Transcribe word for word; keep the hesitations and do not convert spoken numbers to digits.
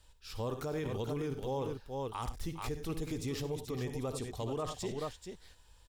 সরকারের বদলের পর আর্থিক ক্ষেত্র থেকে যে সমস্ত নেতিবাচক খবর আসছে